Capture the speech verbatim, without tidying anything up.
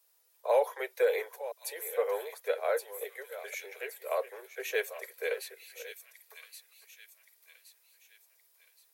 Auch mit der Entzifferung der alten ägyptischen Schriftarten beschäftigte er sich.